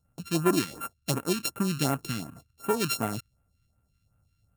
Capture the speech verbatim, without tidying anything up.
Videos at hp.com forward slash